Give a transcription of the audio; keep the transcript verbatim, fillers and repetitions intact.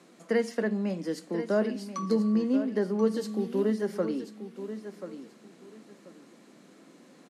tres fragments escultòrics d'un mínim de dues escultures de Felip.